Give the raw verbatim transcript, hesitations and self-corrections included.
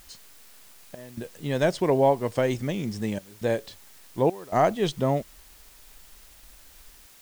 And, you know, that's what a walk of faith means then, that, Lord, I just don't